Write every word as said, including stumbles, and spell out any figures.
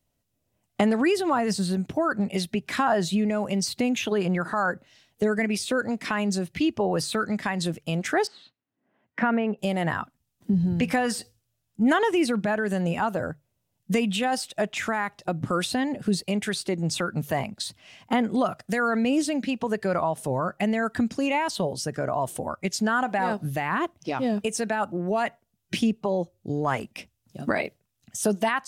And the reason why this is important is because you know instinctually in your heart, there are going to be certain kinds of people with certain kinds of interests coming in and out. Mm-hmm. Because none of these are better than the other. They just attract a person who's interested in certain things. And look, there are amazing people that go to all four, and there are complete assholes that go to all four. It's not about yeah. that. Yeah. yeah. It's about what people like. Yep. Right. So that's